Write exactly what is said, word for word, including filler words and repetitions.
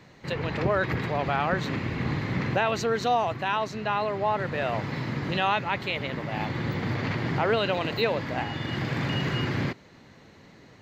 Went to work for twelve hours, and that was the result, a thousand dollar water bill. You know, I, I can't handle that. I really don't want to deal with that.